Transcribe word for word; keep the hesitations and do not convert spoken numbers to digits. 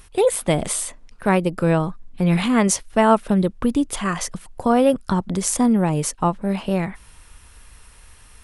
"Is this?" cried the girl, and her hands fell from the pretty task of coiling up the sunrise of her hair.